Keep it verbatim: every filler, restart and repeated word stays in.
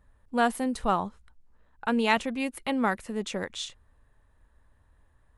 Lesson twelve. On the Attributes and Marks of the Church.